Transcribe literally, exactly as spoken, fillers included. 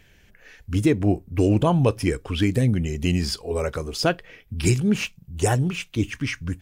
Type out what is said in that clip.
Bir de bu doğudan batıya, kuzeyden güneye deniz olarak alırsak gelmiş gelmiş geçmiş bütün